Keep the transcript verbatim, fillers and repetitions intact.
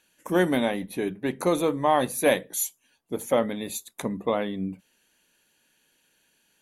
Discriminated because of my sex, the feminist complained.